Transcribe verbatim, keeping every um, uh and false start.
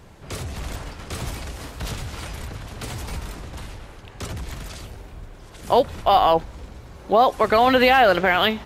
Oh, uh-oh. Well, we're going to the island, apparently.